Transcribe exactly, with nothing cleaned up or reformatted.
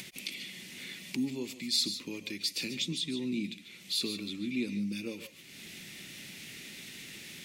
Both of these support the extensions you'll need, so it is really a matter of